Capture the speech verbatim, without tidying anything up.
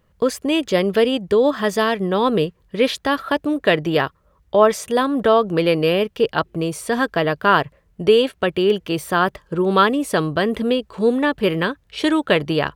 उसने जनवरी दो हज़ार नौ में रिश्ता खत्म कर दिया और स्लमडॉग मिलिनेयर के अपने सह कलाकार देव पटेल के साथ रूमानी संबंध में घूमना फिरना शुरू कर दिया।